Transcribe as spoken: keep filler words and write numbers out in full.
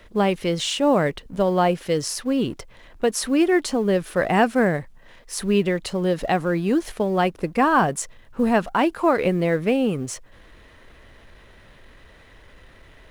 Life is short, though life is sweet, but sweeter to live forever. Sweeter to live ever youthful like the gods, who have ichor in their veins.